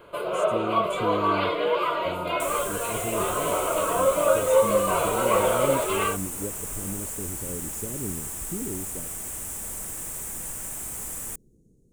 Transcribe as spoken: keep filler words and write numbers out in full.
still to uh, recover his life. Does he double down on what the Prime Minister has already said and appears that